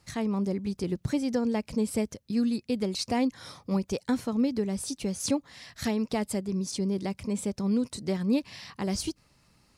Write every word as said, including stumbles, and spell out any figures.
Kay Mandelblit et le président de la Knesset, Yuli Edelstein, ont été informés de la situation. Chaim Katz a démissionné de la Knesset en août dernier à la suite